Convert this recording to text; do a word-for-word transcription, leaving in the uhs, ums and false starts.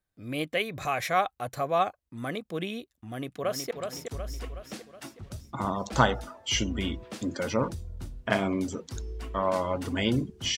मेतैभाषा अथवा Manipuri मणिपुरस्य uh, type should be integer and uh, domain